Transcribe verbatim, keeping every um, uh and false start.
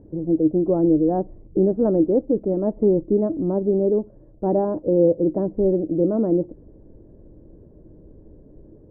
sesenta y cinco años de edad. Y no solamente esto, es que además se destina más dinero para eh, el cáncer de mama en este